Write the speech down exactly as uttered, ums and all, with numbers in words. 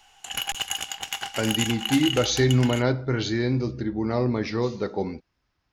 En dimitir va ser nomenat president del Tribunal Major de Comptes.